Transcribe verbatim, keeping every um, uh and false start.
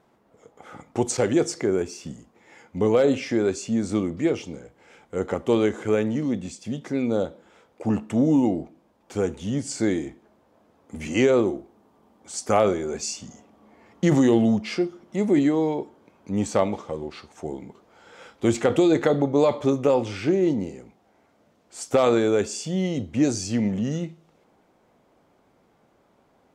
подсоветской России была еще и Россия зарубежная, которая хранила действительно культуру, традиции, веру старой России. И в ее лучших, и в ее не самых хороших формах. То есть, которая как бы была продолжением старой России без земли,